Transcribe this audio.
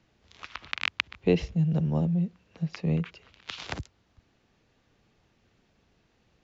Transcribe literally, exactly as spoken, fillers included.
песня на маме на свете